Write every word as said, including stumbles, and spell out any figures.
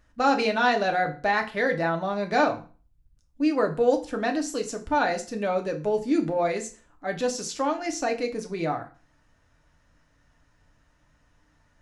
Bobby and I let our back hair down long ago. We were both tremendously surprised to know that both you boys are just as strongly psychic as we are.